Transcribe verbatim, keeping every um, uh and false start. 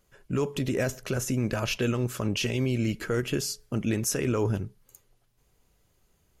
lobte die erstklassigen Darstellungen von Jamie Lee Curtis und Lindsay Lohan.